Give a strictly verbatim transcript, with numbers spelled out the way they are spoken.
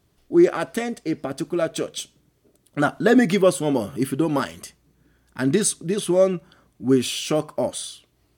we attend a particular church. Now, let me give us one more, if you don't mind. And this, this one will shock us.